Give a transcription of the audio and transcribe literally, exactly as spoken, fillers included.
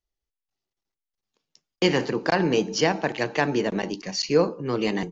He de trucar al metge perquè el canvi de medicació no li ha anat bé.